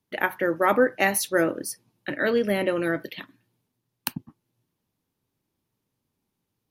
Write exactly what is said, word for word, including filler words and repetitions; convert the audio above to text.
after Robert S. Rose, an early landowner of the town.